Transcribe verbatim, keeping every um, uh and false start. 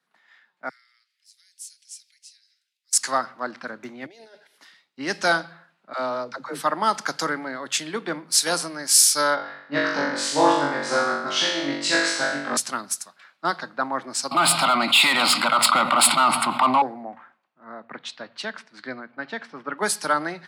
Называется это событие «Москва» Вальтера Беньямина. И это э, такой формат, который мы очень любим, связанный с некоторыми сложными взаимоотношениями текста и пространства. Да, когда можно, с одной стороны, через городское пространство по-новому э, прочитать текст, взглянуть на текст, а с другой стороны,